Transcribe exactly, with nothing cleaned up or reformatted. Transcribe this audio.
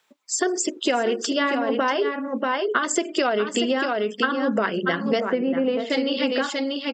Some security are mobile, mobile, a security, security, a mobile. वैसे भी relation नहीं है